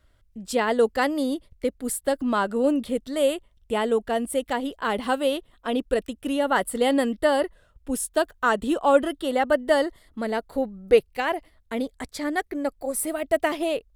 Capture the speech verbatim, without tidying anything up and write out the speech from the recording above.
ज्या लोकांनी ते पुस्तक मागवून घेतले त्या लोकांचे काही आढावे आणि प्रतिक्रिया वाचल्यानंतर, पुस्तक आधी ऑर्डर केल्याबद्दल मला खूप बेकार आणि अचानक नकोसे वाटत आहे.